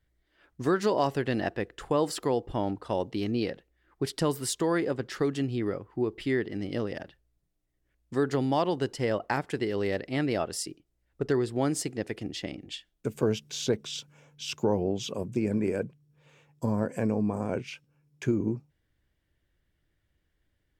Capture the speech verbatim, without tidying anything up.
Virgil authored an epic twelve-scroll poem called the Aeneid, which tells the story of a Trojan hero who appeared in the Iliad. Virgil modeled the tale after the Iliad and the Odyssey, but there was one significant change. The first six scrolls of the Aeneid are an homage to